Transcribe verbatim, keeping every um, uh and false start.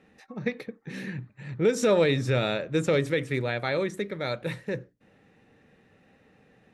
Like this always uh this always makes me laugh. I always think about